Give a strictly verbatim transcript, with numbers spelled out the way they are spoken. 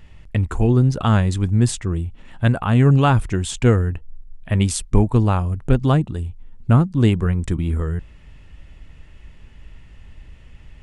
And Colan's eyes with mystery and iron laughter stirred, and he spoke aloud, but lightly, not labouring to be heard.